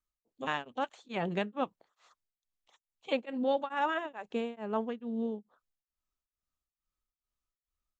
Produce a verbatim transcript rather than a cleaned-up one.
บ้าง ก็เถียงกันแบบ เถียงกันโบ๊ะบ๊ะมากอะแก ลองไปดู